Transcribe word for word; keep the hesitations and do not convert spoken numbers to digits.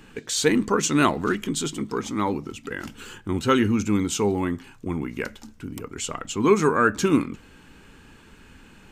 same personnel, very consistent personnel with this band. And we'll tell you who's doing the soloing when we get to the other side. So those are our tunes.